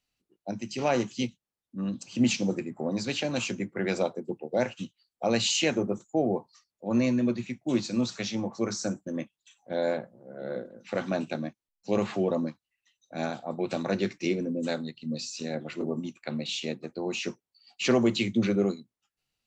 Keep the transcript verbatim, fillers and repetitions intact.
антитіла, які хімічно модифіковані, звичайно, щоб їх прив'язати до поверхні, але ще додатково вони не модифікуються, ну, скажімо, флуоресцентними е, е, фрагментами, флорофорами е, або там радіоактивними, навіть якимось, можливо, мітками ще для того, щоб, що робить їх дуже дорогі.